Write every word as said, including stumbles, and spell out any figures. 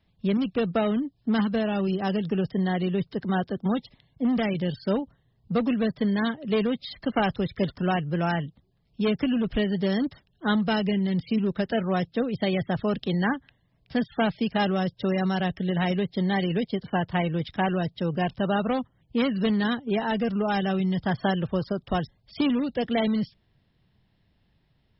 የሚገባውን ማህበራዊ አገልግሎትና ሌሎች ጥቅማ ጥቅሞች እንዳይደርሰው በጉልበትና ሌሎች ክፋቶች ከልክሏል ብለዋል። የክልሉ ፕሬዝዳንት አምባገነን ሲሉ ከጠሯቸው ኢሳያስ አፈወርቂና ተስፋፊ ካሏቸው የአማራ ክልል ኃይሎችና ሌሎች የጥፋት ኃይሎች ካሏቸው ጋር ተባብሮ የህዝብና የአገር ሉዓላዊነት አሳልፎ ሰጥቷል ሲሉ ጠቅላይ ሚኒስትር